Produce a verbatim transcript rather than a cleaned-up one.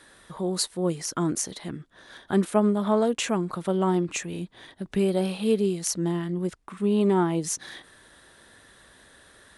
A hoarse voice answered him, and from the hollow trunk of a lime tree appeared a hideous man with green eyes